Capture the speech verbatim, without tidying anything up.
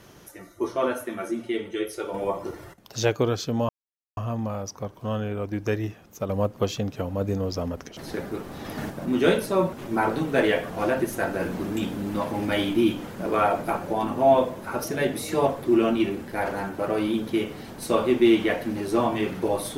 خوشحال هستیم از اینکه اینجای صدا ما وقت. تشکر از شما هم از کارکنان رادیو دری. سلامت باشین که آمدین و زحمت کشید. تشکر. مجاهد صاحب، مردم در یک حالت سردرگمی، ناامیدی و افغان‌ها حوصله بسیار طولانی رو کردن برای اینکه صاحب یک نظام باثبات